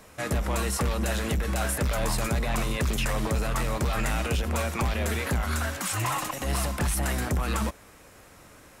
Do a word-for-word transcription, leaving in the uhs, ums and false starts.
Это поле силы, даже не беда. Стыпаю все ногами, нет ничего, глаза его главное оружие, плывет море в грехах. Здесь все построено на поле боя.